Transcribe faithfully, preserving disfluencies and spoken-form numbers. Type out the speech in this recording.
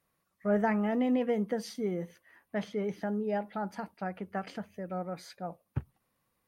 Roedd angen i ni fynd yn syth, felly aethon ni a'r plant adra gyda'r llythyr o'r ysgol.